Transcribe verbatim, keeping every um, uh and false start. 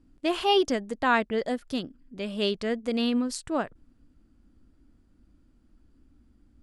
They hated the title of king. They hated the name of Stuart.